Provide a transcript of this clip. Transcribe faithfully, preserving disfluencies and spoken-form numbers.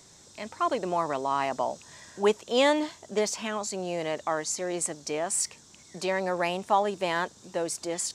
and probably the more reliable. Within this housing unit are a series of discs. During a rainfall event, those discs